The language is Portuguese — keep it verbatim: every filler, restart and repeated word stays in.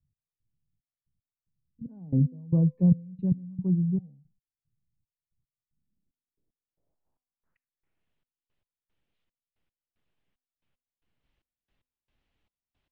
Ah, então basicamente é a mesma coisa do um.